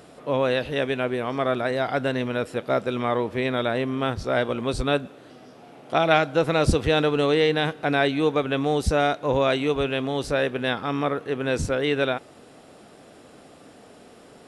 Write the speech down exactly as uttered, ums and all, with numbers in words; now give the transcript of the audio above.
وهو يحيى بن أبي عمر العدني من الثقات المعروفين الأئمة صاحب المسند. قال حدثنا سفيان بن عيينة عن أيوب بن موسى وهو أيوب بن موسى بن عمرو بن سعيد